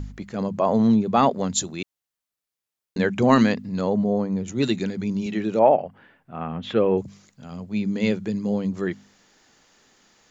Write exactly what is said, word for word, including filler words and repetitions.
become about only about once a week. They're dormant, no mowing is really going to be needed at all. Uh, so uh, we may have been mowing very